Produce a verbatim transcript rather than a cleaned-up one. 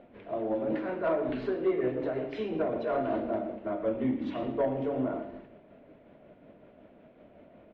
啊，我们看到以色列人在进到迦南那那个女长当中啊，